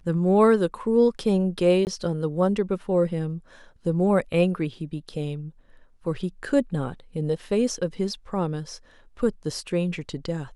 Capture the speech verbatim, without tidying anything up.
The more the cruel king gazed on the wonder before him, the more angry he became, for he could not, in the face of his promise, put the stranger to death.